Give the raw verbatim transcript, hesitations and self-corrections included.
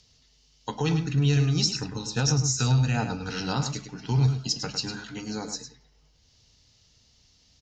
Покойный премьер-министр был связан с целым рядом гражданских, культурных и спортивных организаций.